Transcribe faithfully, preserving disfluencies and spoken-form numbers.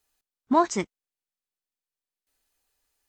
持つ。